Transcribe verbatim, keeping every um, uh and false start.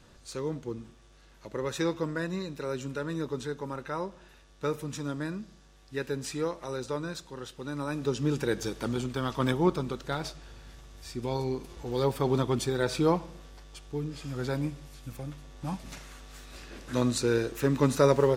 Segon punt. Aprovació del conveni entre l'Ajuntament i el Consell Comarcal pel funcionament i atenció a les dones corresponent a l'any dos mil tretze. També és un tema conegut, en tot cas, si vol o voleu fer alguna consideració. Els punys, senyor Casani, senyor Font, no? Doncs eh, fem constar l'aprovació.